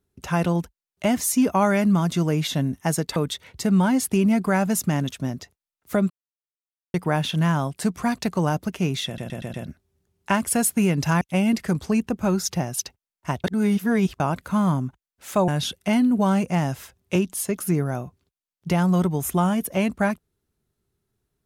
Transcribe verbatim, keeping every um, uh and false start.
titled F C R N Modulation as a Approach to Myasthenia Gravis Management, From Rationale to Practical Application. Access the entire and complete the post-test at delivery.com slash NYF eight sixty. Downloadable slides and practice.